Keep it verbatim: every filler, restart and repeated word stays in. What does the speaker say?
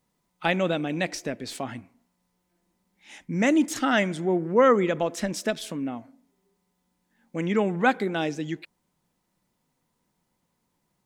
I know that my next step is fine. Many times we're worried about ten steps from now when you don't recognize that you